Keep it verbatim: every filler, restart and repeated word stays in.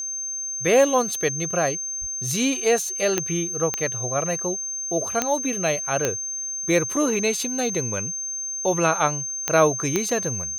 बे लन्चपेडनिफ्राय G S L V rocket हगारनायखौ अख्राङाव बिरनाय आरो बेरफ्रुहैनायसिम नायदोंमोन, अब्ला आं राव गैयै जादोंमोन।